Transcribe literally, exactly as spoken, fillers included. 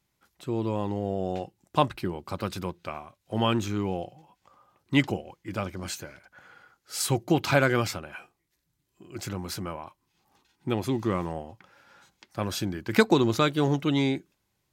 ちょうどあのパンプキンを形取ったおまんじゅうをにこいただきまして、速攻平らげましたね、うちの娘は。でもすごくあの楽しんでいて、結構でも最近本当に